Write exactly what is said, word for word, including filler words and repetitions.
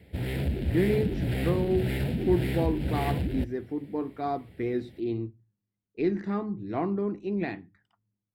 Greenwich Road Football Club is a football club based in Eltham, London, England.